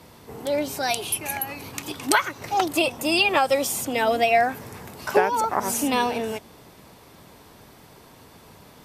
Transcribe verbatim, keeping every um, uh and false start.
There's like, wow. Did, did you know there's snow there? Cool. That's awesome. Snow in